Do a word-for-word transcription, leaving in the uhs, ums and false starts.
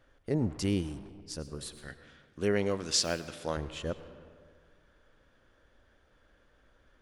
"Indeed," said Lucifer, leering over the side of the flying ship.